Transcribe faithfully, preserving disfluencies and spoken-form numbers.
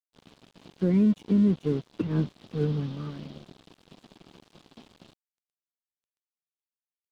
Strange images passed through my mind.